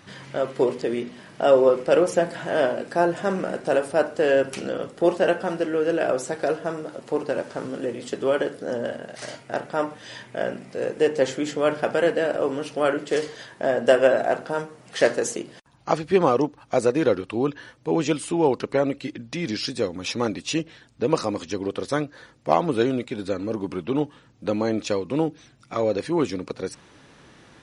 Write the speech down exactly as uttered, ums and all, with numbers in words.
پورته وي او پر اوسه کال هم تلفات پورته رقم درلودل او سکل هم پورته رقم لري چې دواړه ارقام د تشویش وړ خبره ده او موږ غواړو چې دغه ارقام کښته سي. عفیفي معروف ازادي رادیو ټول په وجل سو او ټپیانو کې ډېری ښځې او ماشومان دي چې د مخامخ جګړو ترڅنګ په عامو ځایونو کې د ځانمرګو بریدونو د ماین چاودنو او هدفي وژنو په ترڅ